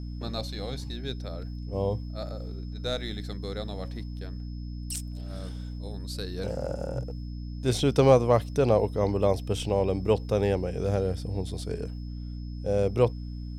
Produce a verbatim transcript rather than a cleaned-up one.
Men alltså jag har ju skrivit här. Ja. Uh, det där är ju liksom början av artikeln. Uh, vad hon säger. Uh, det slutar med att vakterna och ambulanspersonalen brottar ner mig. Det här är hon som säger. Uh, brott